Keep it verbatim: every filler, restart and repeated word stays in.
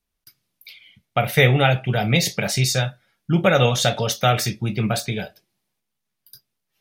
Per fer una lectura més precisa, l'operador s'acosta al circuit investigat.